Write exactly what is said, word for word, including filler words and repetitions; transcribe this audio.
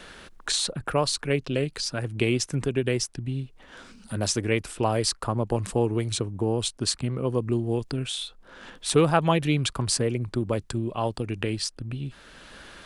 across great lakes I have gazed into the days to be, and as the great flies come upon four wings of ghost to skim over blue waters, so have my dreams come sailing two by two out of the days to be.